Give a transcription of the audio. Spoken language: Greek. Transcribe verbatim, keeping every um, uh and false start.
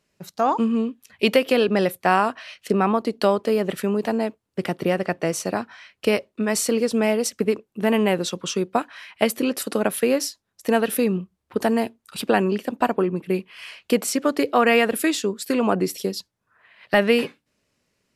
Αυτό. Mm-hmm. Είτε και με λεφτά. Θυμάμαι ότι τότε η αδερφή μου ήταν δεκατρία δεκατέσσερα και μέσα σε λίγες μέρες, επειδή δεν ενέδωσε όπως σου είπα, έστειλε τις φωτογραφίες στην αδερφή μου, που ήταν, όχι απλά ανήλικη, ήταν πάρα πολύ μικρή. Και της είπα ότι ωραία, η αδερφή σου, στείλω μου αντίστοιχες. Δηλαδή,